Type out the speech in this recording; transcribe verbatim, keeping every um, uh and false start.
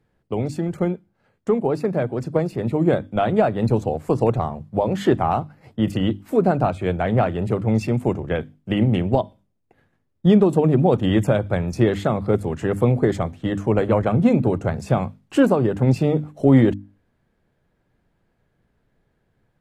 龙兴春、中国现代国际关系研究院南亚研究所副所长王世达以及复旦大学南亚研究中心副主任林明旺。印度总理莫迪在本届上合组织峰会上提出了要让印度转向制造业中心，呼吁